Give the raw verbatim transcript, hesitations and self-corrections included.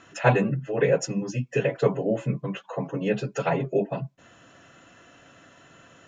Tallinn wurde er zum Musikdirektor berufen und komponierte drei Opern.